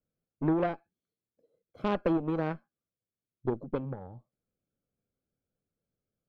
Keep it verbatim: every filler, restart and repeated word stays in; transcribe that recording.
รู้แล้วถ้าตีมนี้นะเดี๋ยวกูเป็นหมอ